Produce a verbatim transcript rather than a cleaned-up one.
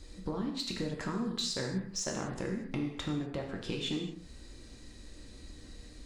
Obliged to go to college, sir, said Arthur, in a tone of deprecation.